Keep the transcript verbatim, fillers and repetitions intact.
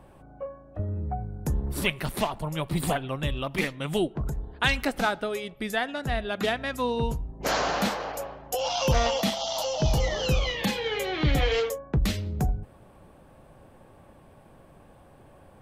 Si è incazzato il mio pisello nella B M W. Ha incastrato il pisello nella B M W.